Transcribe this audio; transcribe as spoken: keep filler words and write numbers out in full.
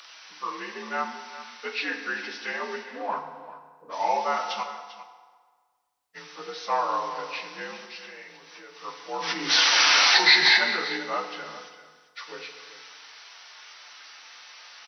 believing them that she agreed to stay a week more, for all that time, and for the sorrow that she knew staying would give her poor peace, for she tenderly loved him, twitched